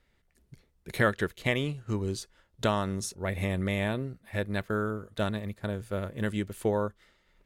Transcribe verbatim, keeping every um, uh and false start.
The character of Kenny, who was Don's right-hand man, had never done any kind of uh, interview before.